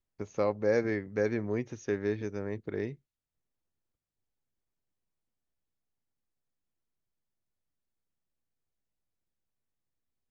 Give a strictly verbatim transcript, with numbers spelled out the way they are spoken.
O pessoal bebe, bebe muita cerveja também por aí.